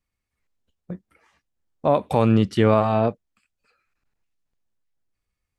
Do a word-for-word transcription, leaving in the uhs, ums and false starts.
はい。あ、こんにちは。